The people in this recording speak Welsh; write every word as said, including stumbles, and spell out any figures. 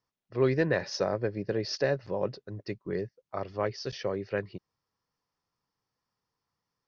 Flwyddyn nesaf fe fydd yr Eisteddfod yn digwydd ar faes y Sioe Frenhinol.